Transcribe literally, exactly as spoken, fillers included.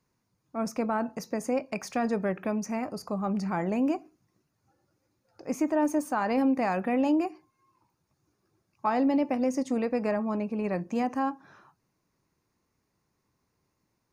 और उसके बाद इस पे से एक्स्ट्रा जो ब्रेड क्रम्स हैं उसको हम झाड़ लेंगे। तो इसी तरह से सारे हम तैयार कर लेंगे। ऑयल मैंने पहले से चूल्हे पे गर्म होने के लिए रख दिया था।